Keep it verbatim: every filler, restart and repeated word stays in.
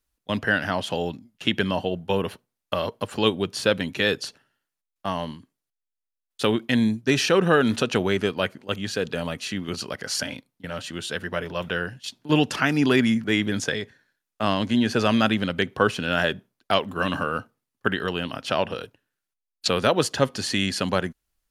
one parent household, keeping the whole boat af- uh, afloat with seven kids. Um, so, and they showed her in such a way that, like, like you said, Dan, like she was like a saint. You know, she was, everybody loved her. She, little tiny lady, they even say. Um, Genya says, "I'm not even a big person, and I had outgrown her pretty early in my childhood." So that was tough to see somebody